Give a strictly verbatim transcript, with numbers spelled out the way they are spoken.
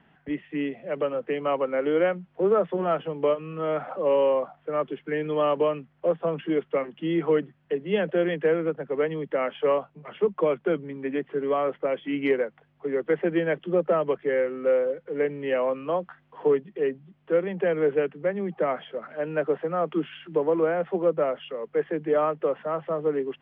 viszi ebben a témában előre. Hozzászólásomban a szenátus plénumában azt hangsúlyoztam ki, hogy egy ilyen törvénytervezetnek a benyújtása már sokkal több, mint egy egyszerű választási ígéret. Hogy a peszedének tudatába kell lennie annak, hogy egy törvénytervezet benyújtása, ennek a szenátusba való elfogadása, a peszedé által száz százalékos